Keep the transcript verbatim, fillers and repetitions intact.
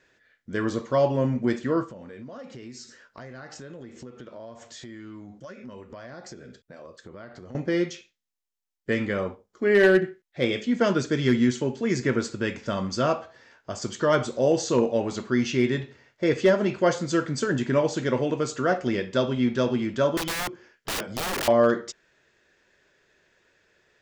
there was a problem with your phone. In my case, I had accidentally flipped it off to flight mode by accident. Now let's go back to the home page. Bingo, cleared. Hey, if you found this video useful, please give us the big thumbs up. Uh, subscribe's also always appreciated. Hey, if you have any questions or concerns, you can also get a hold of us directly at w w w dot u r